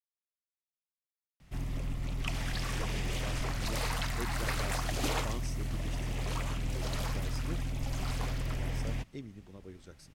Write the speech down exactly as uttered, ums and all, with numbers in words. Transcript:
Eminim buna bayılacaksın.